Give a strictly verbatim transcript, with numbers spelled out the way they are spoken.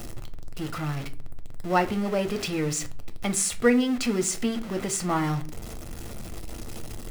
he cried, wiping away the tears and springing to his feet with a smile.